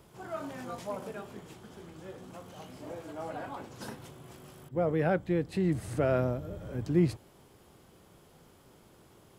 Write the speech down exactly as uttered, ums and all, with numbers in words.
Well, we hope to achieve uh, at least